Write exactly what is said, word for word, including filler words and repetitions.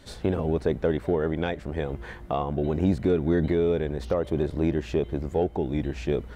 You know, we'll take thirty-four every night from him. Um, but when he's good, we're good. And it starts with his leadership, his vocal leadership.